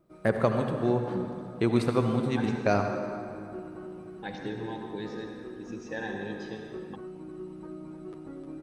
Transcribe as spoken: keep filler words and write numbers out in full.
Época muito boa. Eu gostava muito de Mas, brincar. mas teve uma coisa que, sinceramente,